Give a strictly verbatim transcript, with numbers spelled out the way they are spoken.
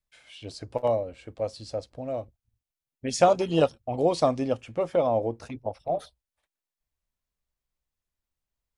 Je sais pas, je sais pas si c'est à ce point-là. Mais c'est un délire. En gros, c'est un délire. Tu peux faire un road trip en France.